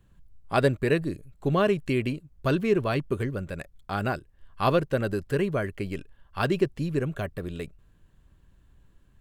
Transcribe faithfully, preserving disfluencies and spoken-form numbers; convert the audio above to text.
அதன் பிறகு குமாரைத் தேடி பல்வேறு வாய்ப்புகள் வந்தன, ஆனால் அவர் தனது திரை வாழ்க்கையில் அதிகத் தீவிரம் காட்டவில்லை.